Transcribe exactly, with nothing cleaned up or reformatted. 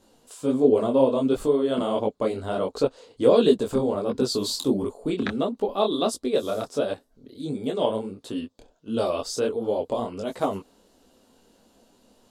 förvånad, Adam, du får gärna hoppa in här också. Jag är lite förvånad att det är så stor skillnad på alla spelare, att säga, ingen av dem typ löser att vara på andra kant.